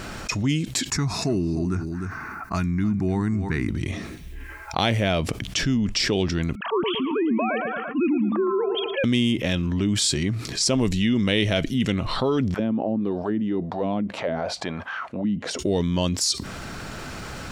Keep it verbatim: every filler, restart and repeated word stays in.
Sweet to hold a newborn baby. I have two children, Emmy and Lucy. Some of you may have even heard them on the radio broadcast in weeks or months